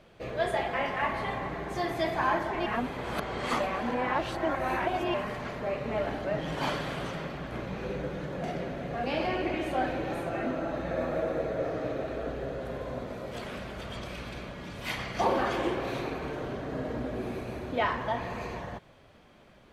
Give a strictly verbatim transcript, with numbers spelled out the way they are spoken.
Was I, I actually, so since I was pretty young, yeah, I actually right my left foot. I'm going to go pretty slow for this one. Oh my. Yeah, that's